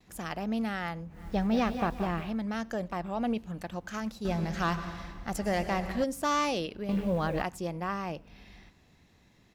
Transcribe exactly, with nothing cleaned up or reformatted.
รักษาได้ไม่นานยังไม่อยากปรับยาให้มันมากเกินไปเพราะว่ามันมีผลกระทบข้างเคียงนะคะอาจจะเกิดอาการคลื่นไส้เวียนหัวหรืออาเจียนได้